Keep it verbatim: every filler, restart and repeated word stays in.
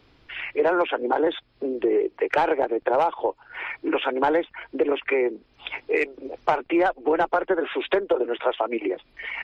eran los animales de, de carga, de trabajo, los animales de los que eh, partía buena parte del sustento de nuestras familias.